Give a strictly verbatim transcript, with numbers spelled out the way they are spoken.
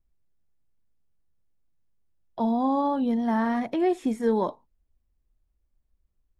哦，原来，因为其实我